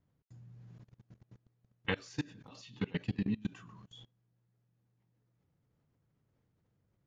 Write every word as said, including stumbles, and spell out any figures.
Hercé fait partie de l'académie de Toulouse.